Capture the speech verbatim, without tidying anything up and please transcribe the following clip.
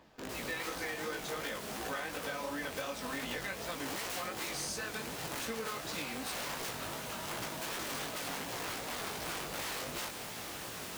Daniel Pedro Antonio, Brian the Ballerina Balzarina. You're going to tell me which one of these seven two and oh teams